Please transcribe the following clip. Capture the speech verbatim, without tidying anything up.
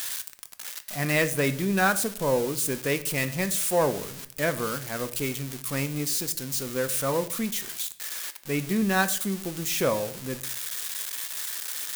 And as they do not suppose that they can henceforward ever have occasion to claim the assistance of their fellow creatures, they do not scruple to show that